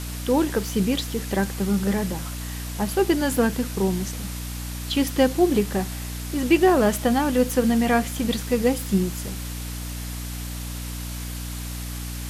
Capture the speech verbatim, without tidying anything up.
только в сибирских трактовых городах, особенно золотых промыслах. Чистая публика избегала останавливаться в номерах сибирской гостиницы.